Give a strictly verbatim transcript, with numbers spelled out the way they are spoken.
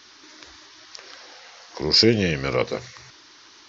крушение эмирата